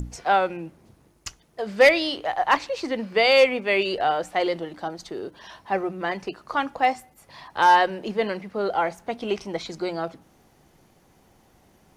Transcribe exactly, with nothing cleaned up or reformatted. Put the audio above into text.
um, very, uh, actually she's been very, very uh, silent when it comes to her romantic conquests. Um, even when people are speculating that she's going out